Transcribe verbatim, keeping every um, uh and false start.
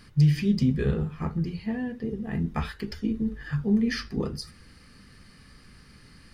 Die Viehdiebe haben die Herde in einen Bach getrieben, um die Spuren zu verwischen.